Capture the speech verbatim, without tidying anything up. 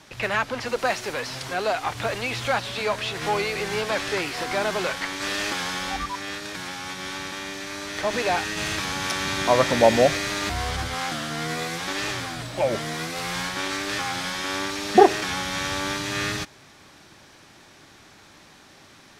It can happen to the best of us. Now look, I've put a new strategy option for you in the M F D, so go and have a look. Copy that. I reckon one more. Whoa.